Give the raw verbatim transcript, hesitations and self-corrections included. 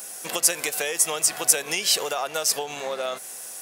Prozent gefällt es, neunzig Prozent nicht oder andersrum oder